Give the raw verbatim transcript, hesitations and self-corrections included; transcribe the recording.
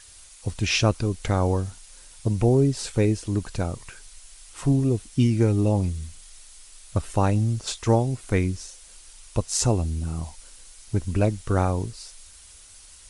of the shuttle tower, a boy's face looked out, full of eager longing. A fine, strong face, but sullen now, with black brows